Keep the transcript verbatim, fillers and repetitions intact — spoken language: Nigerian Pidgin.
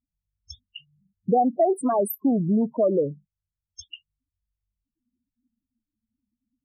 Dem paint my school blue color.